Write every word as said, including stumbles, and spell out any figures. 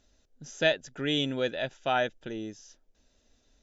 Set green with f five, please.